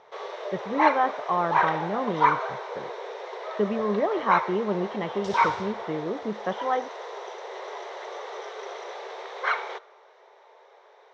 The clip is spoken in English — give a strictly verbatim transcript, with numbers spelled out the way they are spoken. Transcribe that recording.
The three of us are by no means experts, so we were really happy when we connected with Tiffany Sue, who specializes